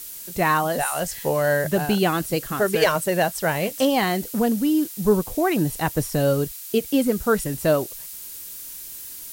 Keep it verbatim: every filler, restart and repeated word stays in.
Dallas. Dallas for the uh, Beyonce concert. For Beyonce, that's right. And when we were recording this episode, it is in person. So